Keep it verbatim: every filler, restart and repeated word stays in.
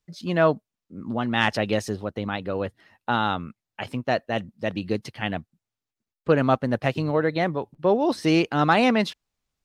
you know, one match, I guess, is what they might go with. Um, I think that that that'd be good to kind of put him up in the pecking order again, but but we'll see. Um, I am interested